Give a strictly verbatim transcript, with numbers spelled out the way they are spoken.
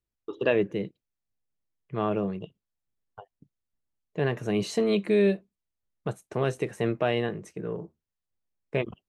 調べて回ろうみたいな。はい。でもなんかその一緒に行く、まあ、友達っていうか先輩なんですけど、が今